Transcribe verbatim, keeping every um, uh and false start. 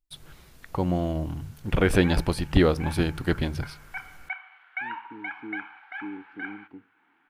como reseñas positivas. No sé, ¿tú qué piensas? Ok, sí, sí, excelente.